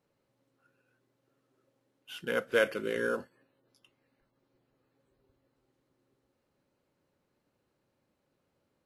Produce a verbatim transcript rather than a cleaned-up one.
Snap that to there.